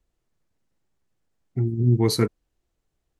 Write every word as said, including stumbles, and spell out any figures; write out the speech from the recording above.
Não vou saber.